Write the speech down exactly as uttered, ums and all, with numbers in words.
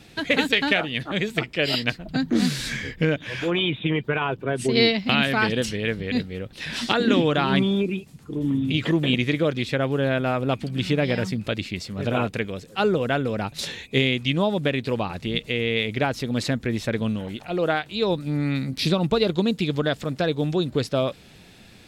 Questa è carina, questa è carina. Buonissimi peraltro, eh, sì, ah, è vero, è vero, è vero, è vero. Allora, i crumiri, crumiri. i crumiri, ti ricordi c'era pure la, la pubblicità che era simpaticissima, esatto. Tra le altre cose. Allora, allora, eh, di nuovo ben ritrovati e eh, grazie come sempre di stare con noi. Allora, io mh, ci sono un po' di argomenti che vorrei affrontare con voi in questa